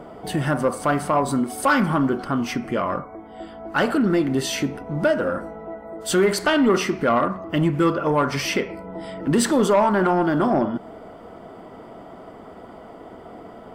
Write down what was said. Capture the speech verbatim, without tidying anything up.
to have a five thousand five hundred ton shipyard, I could make this ship better. So you expand your shipyard and you build a larger ship. And this goes on and on and on.